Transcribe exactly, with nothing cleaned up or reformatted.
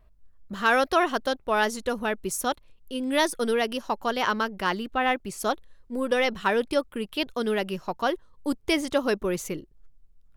ভাৰতৰ হাতত পৰাজিত হোৱাৰ পিছত ইংৰাজ অনুৰাগীসকলে আমাক গালি পাৰাৰ পিছত মোৰ দৰে ভাৰতীয় ক্ৰিকেট অনুৰাগীসকল উত্তেজিত হৈ পৰিছিল।